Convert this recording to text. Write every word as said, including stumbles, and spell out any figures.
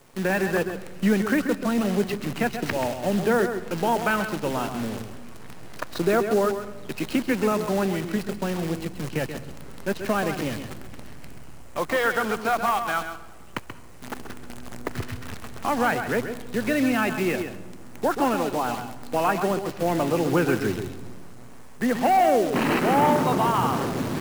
And that is that you increase the plane on which you can catch the ball. On dirt, the ball bounces a lot more. So therefore, if you keep your glove going, you increase the plane on which you can catch it. Let's try it again. Okay, here comes the tough hop now. All right, Rick, you're getting the idea. Work on it a while, while I go and perform a little wizardry. Behold, the Wall of Oz.